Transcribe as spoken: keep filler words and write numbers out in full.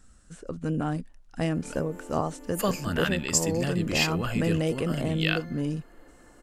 of the night. I am so exhausted. فضلا عن الاستدلال بالشواهد القرآنية